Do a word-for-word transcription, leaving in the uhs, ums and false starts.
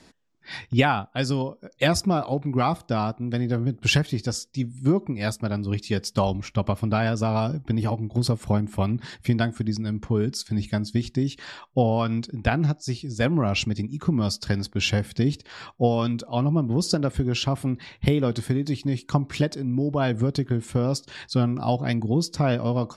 Ja, also erstmal Open Graph Daten, wenn ihr damit beschäftigt, dass die wirken erstmal dann so richtig als Daumenstopper. Von daher, Sarah, bin ich auch ein großer Freund von. Vielen Dank für diesen Impuls, finde ich ganz wichtig. Und dann hat sich SEMrush mit den E-Commerce-Trends beschäftigt und auch nochmal ein Bewusstsein dafür geschaffen, hey Leute, verliert euch nicht komplett in Mobile Vertical First, sondern auch ein Großteil eurer